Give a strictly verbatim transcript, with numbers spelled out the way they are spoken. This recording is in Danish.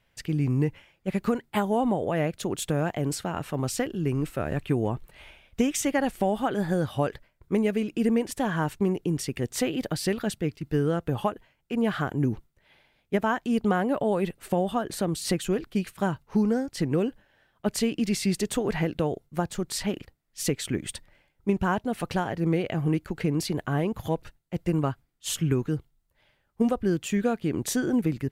lignende. Jeg kan kun ærge mig over, at jeg ikke tog et større ansvar for mig selv længe før jeg gjorde. Det er ikke sikkert, at forholdet havde holdt, men jeg ville i det mindste have haft min integritet og selvrespekt i bedre behold, end jeg har nu. Jeg var i et mangeårigt forhold, som seksuelt gik fra hundrede til nul, og til i de sidste to og et halvt år var totalt sexløst. Min partner forklarede det med, at hun ikke kunne kende sin egen krop, at den var slukket. Hun var blevet tykkere gennem tiden, hvilket